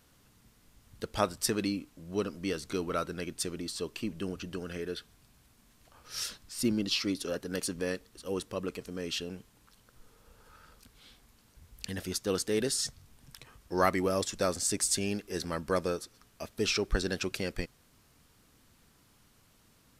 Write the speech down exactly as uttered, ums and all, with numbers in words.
the positivity wouldn't be as good without the negativity. So keep doing what you're doing, haters. See me in the streets or at the next event. It's always public information. And if you're still a status, Robbie Wells two thousand sixteen is my brother's official presidential campaign.